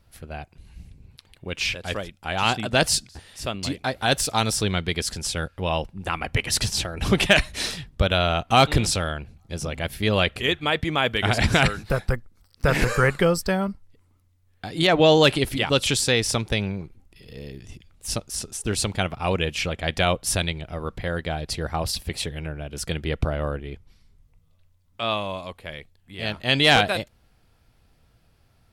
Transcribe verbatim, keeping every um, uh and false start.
for that. Which that's I, right. I, I that's sunlight. I, that's honestly my biggest concern. Well, not my biggest concern, okay, but uh, a mm. concern is like I feel like it might be my biggest I, concern that the that the grid goes down. Uh, yeah, well, like if yeah. let's just say something, uh, so, so there's some kind of outage. Like I doubt sending a repair guy to your house to fix your internet is going to be a priority. Oh, okay, yeah, and, and yeah.